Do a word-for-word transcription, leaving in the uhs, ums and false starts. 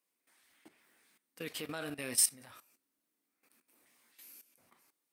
또 이렇게 마련되어 있습니다.